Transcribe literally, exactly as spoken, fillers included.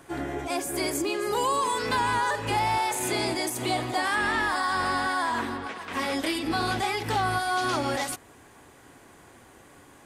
Este es mi mundo que se despierta al ritmo del corazón.